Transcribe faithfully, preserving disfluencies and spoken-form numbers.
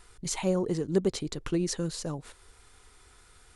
Miss Hale is at liberty to please herself.